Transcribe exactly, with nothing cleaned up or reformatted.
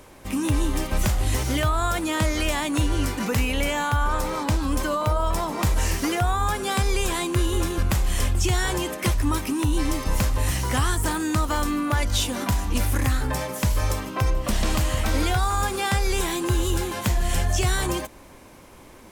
Леня Леонид бриллиантов, Леня Леонид тянет как магнит, Казанова, Мачо и Франц.